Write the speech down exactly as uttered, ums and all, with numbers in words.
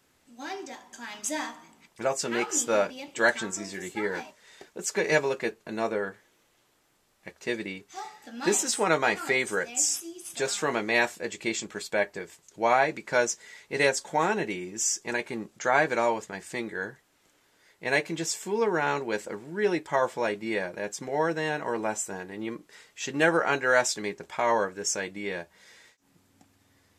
One duck climbs up. It also makes the directions easier to hear. Let's go have a look at another activity. This is one of my favorites, just from a math education perspective. Why? Because it has quantities, and I can drive it all with my finger, and I can just fool around with a really powerful idea that's more than or less than, and you should never underestimate the power of this idea.